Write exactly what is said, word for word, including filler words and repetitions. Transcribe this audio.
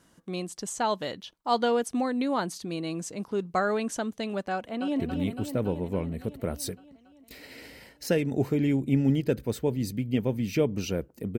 means to salvage, although its more nuanced meanings include borrowing something without any intention. Ustawowo wolnych od pracy. Sejm uchylił immunitet posłowi Zbigniewowi Ziobrze.